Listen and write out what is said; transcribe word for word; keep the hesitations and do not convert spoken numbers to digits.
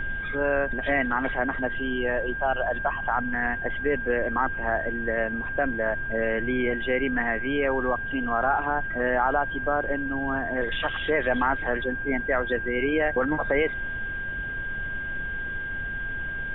الآن معناتها نحن في إطار البحث عن أسباب إمعاتها المحتملة للجريمة هذه والواقفين وراءها، على اعتبار أنه الشخص هذا معناتها الجنسية نتاعو جزائرية والمعطيات